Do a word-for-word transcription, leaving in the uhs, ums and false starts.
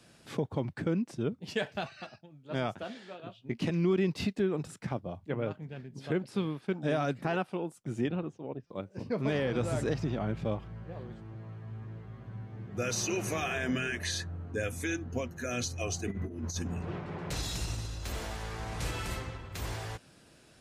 vorkommen könnte. Ja, und lass ja. uns dann überraschen. Wir kennen nur den Titel und das Cover. Ja, aber den Film zu finden, ja, den keiner von uns gesehen hat, ist aber auch nicht so einfach. Nee, das sagen. ist echt nicht einfach. Das Sofa IMAX, der Filmpodcast aus dem Wohnzimmer.